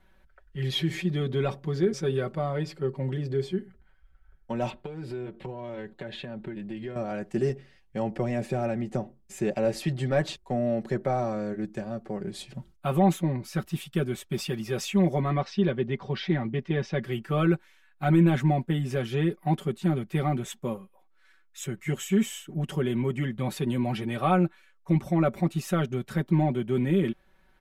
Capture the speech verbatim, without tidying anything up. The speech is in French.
Il suffit de, de la reposer, ça, il n'y a pas un risque qu'on glisse dessus? On la repose pour euh, cacher un peu les dégâts à la télé, mais on peut rien faire à la mi-temps. C'est à la suite du match qu'on prépare euh, le terrain pour le suivant. Avant son certificat de spécialisation, Romain Marcil avait décroché un B T S agricole, aménagement paysager, entretien de terrain de sport. Ce cursus, outre les modules d'enseignement général, comprend l'apprentissage de traitement de données